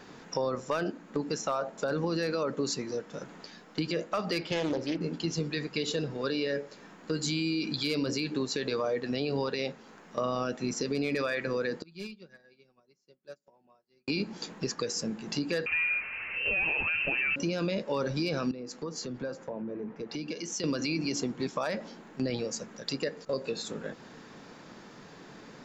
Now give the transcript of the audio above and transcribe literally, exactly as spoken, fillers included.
और one two के साथ ट्वेल्व हो जाएगा और टू सिक्स और ट्वेल्व। ठीक है, अब देखें मज़ीद इनकी सिंप्लीफिकेशन हो रही है तो जी ये मज़ीद टू से डिवाइड नहीं हो रहे, थ्री से भी नहीं डिवाइड हो रहे, तो यही जो है ये हमारी सिंपलेस्ट फॉर्म आ जाएगी इस क्वेश्चन की। ठीक है, हमें और ये हमने इसको सिंपलेस्ट फॉर्म में लिख दिया। ठीक है, इससे मज़ीद ये सिंप्लीफाई नहीं हो सकता। ठीक है, ओके स्टूडेंट।